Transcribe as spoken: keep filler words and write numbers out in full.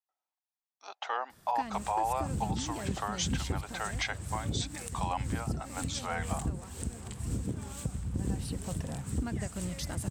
The term alcabala also refers to military checkpoints in Colombia and Venezuela. Magda Konieczna.